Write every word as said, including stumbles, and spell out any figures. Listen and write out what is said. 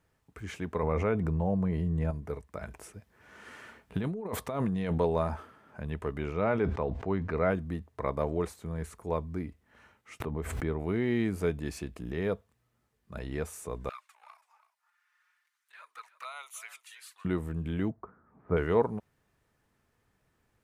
пришли провожать гномы и неандертальцы. Лемуров там не было. Они побежали толпой грабить продовольственные склады, чтобы впервые за десять лет наесться до отвала. Неандертальцы втиснули в люк завернутый